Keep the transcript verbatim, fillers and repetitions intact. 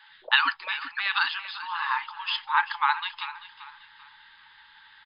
انا قلت مية في المية بقى جون سنو هيخش في عركه مع النايت كينج.